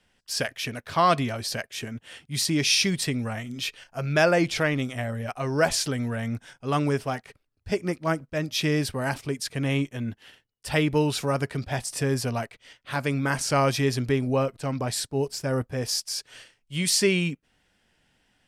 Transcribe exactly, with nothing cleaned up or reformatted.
section, a cardio section, you see a shooting range, a melee training area, a wrestling ring, along with like picnic-like benches where athletes can eat, and tables for other competitors are like having massages and being worked on by sports therapists. You see